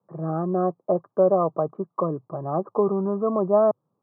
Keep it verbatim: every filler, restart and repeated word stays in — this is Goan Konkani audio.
रानांत एकटो रावपाची कल्पनाच करूं नजो म्हज्यान.